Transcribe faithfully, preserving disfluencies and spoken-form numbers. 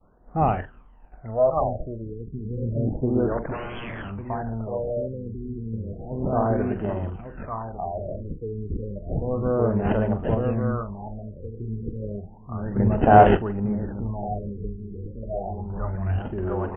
Hi, and welcome to the and finding the outside of the game. Server and setting up server and in the task where you need to go into